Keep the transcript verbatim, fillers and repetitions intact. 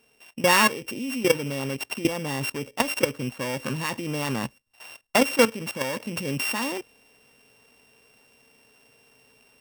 Now it's easier to manage P M S with Estro Control from Happy Mammoth. Estro Control contains science